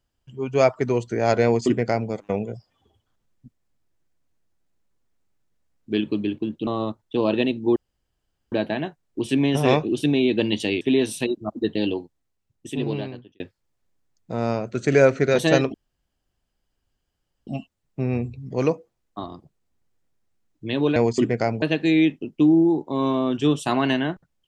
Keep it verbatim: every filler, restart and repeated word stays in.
जो जो आपके दोस्त आ रहे हैं वो उसी में काम कर रहे होंगे। बिल्कुल बिल्कुल। तो जो ऑर्गेनिक गुड़ आता है ना, उसी में से हाँ। उसी में ये करने चाहिए, इसके लिए सही भाव देते हैं लोग, इसलिए बोल रहा था हम्म। तुझे। हाँ तो चलिए फिर अच्छा वैसे न- हम्म बोलो। हाँ, मैं बोला मैं उसी में काम कर। था कि तू अ, जो सामान है ना,